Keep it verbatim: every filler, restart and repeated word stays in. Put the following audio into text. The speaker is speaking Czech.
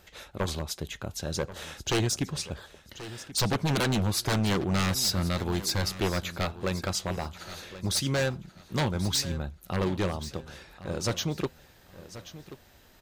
rozhlas tečka cé zet. Přeji hezký poslech. Sobotním ranním hostem je u nás na dvojce zpěvačka Lenka Slabá. Musíme, no nemusíme, ale udělám to. Začnu trochu.